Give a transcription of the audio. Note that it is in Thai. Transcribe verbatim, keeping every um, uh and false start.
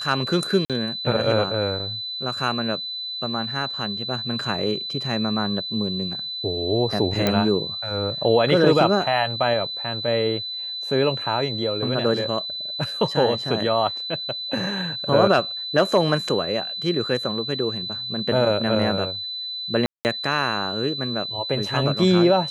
คามันครึ่งครึ่งเลยนะเออเออเออเออราคามันแบบประมาณห้าพันใช่ป่ะมันขายที่ไทยประมาณแบบหมื่นหนึ่งอ่ะโอ้แอบสูงอยู่นะแพงอยู่เออโอ้อันนี้ก็เลคือแบบแพยคิดว่าลนไปแบบแพลนไปซื้อรองเท้าอย่างเดียวเลยรองเว้ยเนี่ยเลยเท้าโดยเฉพาะโอ้โหใช่ใช่ สุดยอด เพ เออราะว่าแบบแล้วทรงมันสวยอ่ะที่หรือเคยส่งรูปให้ดูเห็นปะมันเป็เออนแบบแนเออวแนวแบบบาเลนเซียก้าเฮ้ยมันแบบอ๋อเป็นหรือชอบแบบรองชังกี้เท้าป่ะ